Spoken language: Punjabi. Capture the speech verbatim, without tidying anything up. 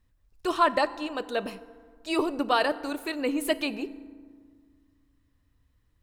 ਤੁਹਾਡਾ ਕੀ ਮਤਲਬ ਹੈ ਕੀ ਉਹ ਦੁਬਾਰਾ ਤੁਰ ਫਿਰ ਨਹੀਂ ਸਕੇਗੀ?